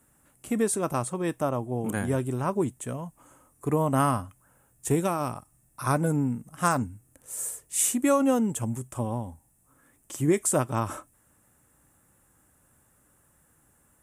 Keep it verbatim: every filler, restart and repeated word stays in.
케이비에스가 다 섭외했다라고 네. 이야기를 하고 있죠. 그러나 제가 아는 한 십여 년 전부터 기획사가